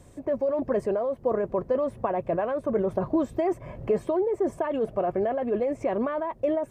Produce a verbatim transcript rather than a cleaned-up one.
Fueron presionados por reporteros para que hablaran sobre los ajustes que son necesarios para frenar la violencia armada en las